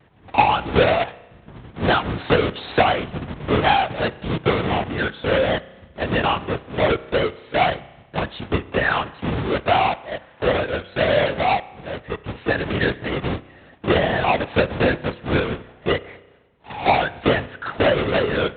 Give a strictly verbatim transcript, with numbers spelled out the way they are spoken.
On the not safe side, you have a T-bone on your soil, and then on the no-safe side, once you get down to about a foot or so, about you know, fifty centimeters maybe, then all of a sudden there's this really thick, hard, dense clay layer